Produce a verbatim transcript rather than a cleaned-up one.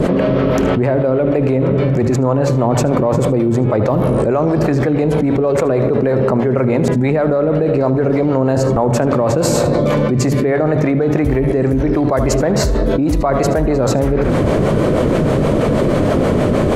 We have developed a game which is known as Noughts and Crosses by using Python. Along with physical games, people also like to play computer games. We have developed a computer game known as Noughts and Crosses, which is played on a three by three grid. There will be two participants. Each participant is assigned with